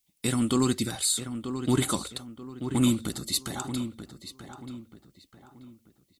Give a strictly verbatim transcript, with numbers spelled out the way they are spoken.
Era un dolore diverso, un ricordo, un impeto disperato.